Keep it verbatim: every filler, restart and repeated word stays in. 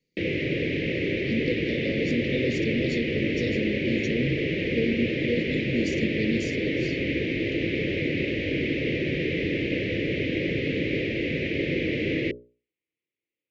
Intercalados entre los temas hay conversación de Pichon, David Crosby y Stephen Stills.